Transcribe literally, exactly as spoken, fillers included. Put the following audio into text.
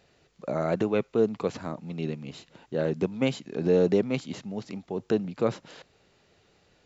uh, other weapon cause how many damage. Ya, the match the damage is most important because